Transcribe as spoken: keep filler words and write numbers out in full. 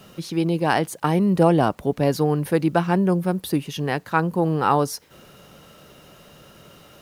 weniger als einen Dollar pro Person für die Behandlung von psychischen Erkrankungen aus.